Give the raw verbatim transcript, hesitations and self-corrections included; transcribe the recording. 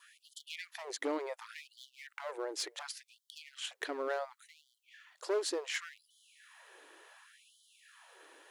keeping things going at the height he yipped over and suggested that Gale should come around the close in shortly.